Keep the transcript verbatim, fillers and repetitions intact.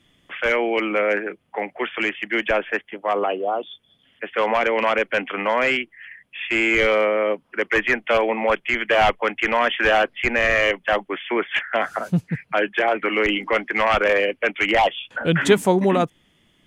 Trofeul concursului Sibiu Jazz Festival la Iași este o mare onoare pentru noi și uh, reprezintă un motiv de a continua și de a ține ceagul sus al jazzului în continuare pentru Iași. În ce formulă